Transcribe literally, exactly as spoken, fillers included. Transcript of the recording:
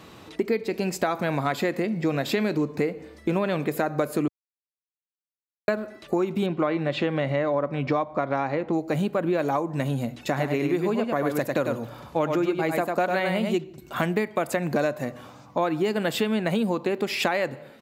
Ticket checking staff में महाशय थे जो नशे में धुत थे। इन्होंने उनके साथ बदसलूकी। अगर कोई भी एम्प्लॉय नशे में है और अपनी जॉब कर रहा है तो वो कहीं पर भी अलाउड नहीं है, चाहे रेलवे हो या प्राइवेट सेक्टर हो। और जो ये भाई साहब कर रहे हैं ये हंड्रेड परसेंट गलत है। और ये अगर नशे में नहीं होते तो शायद